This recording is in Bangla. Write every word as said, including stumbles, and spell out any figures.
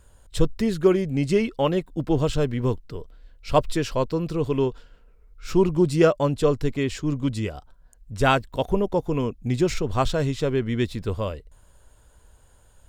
ছত্তিশগড়ী নিজেই অনেক উপভাষায় বিভক্ত। সবচেয়ে স্বতন্ত্র হল সুরগুজিয়া অঞ্চল থেকে সুরগুজিয়া, যা কখনও কখনও নিজস্ব ভাষা হিসাবে বিবেচিত হয়।